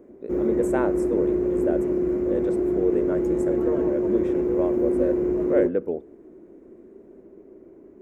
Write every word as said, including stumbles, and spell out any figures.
I mean, the sad story is that uh, just before the nineteen seventy-nine revolution, Iran was a very liberal